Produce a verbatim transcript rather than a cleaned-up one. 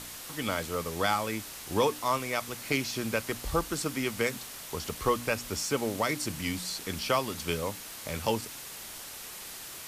organizer of the rally wrote on the application that the purpose of the event was to protest the civil rights abuse in Charlottesville and host